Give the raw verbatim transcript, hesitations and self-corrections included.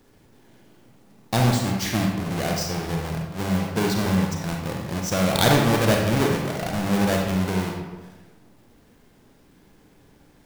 almost retreat and be isolated when those moments happen. And so I don't know that I can do it. I don't know that I can do